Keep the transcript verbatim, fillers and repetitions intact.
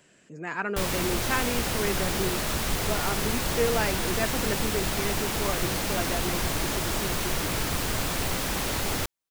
It's not, I don't know if they mean Chinese, Korean, Japanese, but um, do you feel like, is that something that you've experienced before, or do you feel like that makes a specific sense?